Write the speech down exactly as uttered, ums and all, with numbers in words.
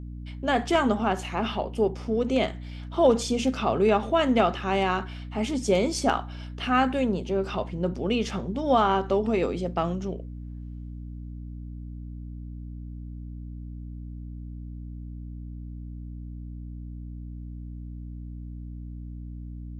那这样的话才好做铺垫，后期是考虑要换掉它呀，还是减小它对你这个考评的不利程度啊，都会有一些帮助。